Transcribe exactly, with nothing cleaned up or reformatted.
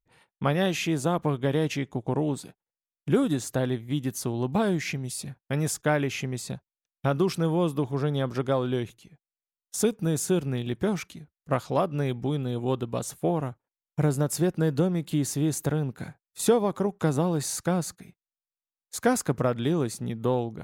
манящий запах горячей кукурузы. Люди стали видеться улыбающимися, а не скалящимися, а душный воздух уже не обжигал легкие. Сытные сырные лепешки, прохладные буйные воды Босфора, разноцветные домики и свист рынка — все вокруг казалось сказкой. Сказка продлилась недолго.